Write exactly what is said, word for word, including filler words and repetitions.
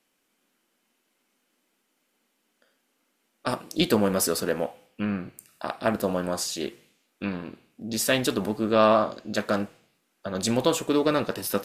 あ、いいと思いますよ、それも。うん。あ、あると思いますし、うん。実際にちょっと僕が若干、あの、地元の食堂かなんか手伝っ